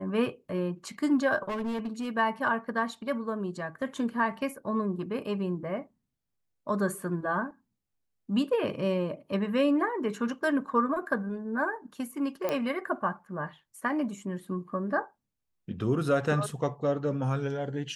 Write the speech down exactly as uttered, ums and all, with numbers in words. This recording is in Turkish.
Ve, eee, çıkınca oynayabileceği belki arkadaş bile bulamayacaktır. Çünkü herkes onun gibi evinde, odasında. Bir de, eee, ebeveynler de çocuklarını korumak adına kesinlikle evleri kapattılar. Sen ne düşünürsün bu konuda? E, Doğru, zaten sokaklarda, mahallelerde hiç